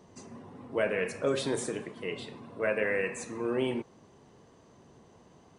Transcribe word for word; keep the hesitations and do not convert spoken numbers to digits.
Whether it's ocean acidification, whether it's marine